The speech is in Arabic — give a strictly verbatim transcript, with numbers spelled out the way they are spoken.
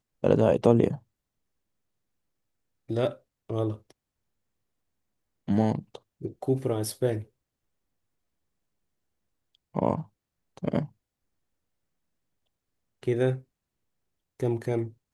بلدها إيطاليا. لا، غلط. أمال. الكوبرا اسباني. اه. تمام. كده كم كم؟